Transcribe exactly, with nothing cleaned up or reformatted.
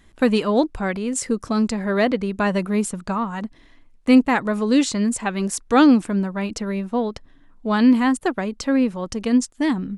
For the old parties who clung to heredity by the grace of God think that revolutions having sprung from the right to revolt, one has the right to revolt against them.